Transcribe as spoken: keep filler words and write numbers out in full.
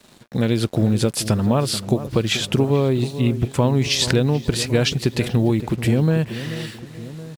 нали, за колонизацията на Марс, колко пари ще струва и, и буквално изчислено при сегашните технологии, които имаме,